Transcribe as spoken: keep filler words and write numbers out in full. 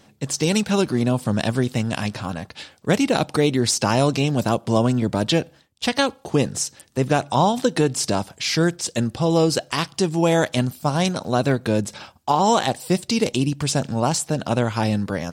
It's Danny Pellegrino from Everything Iconic. Ready to upgrade your style game without blowing your budget? Check out Quince. They've got all the good stuff, shirts and polos, activewear, and fine leather goods, all at fifty to eighty percent less than other high-end brands.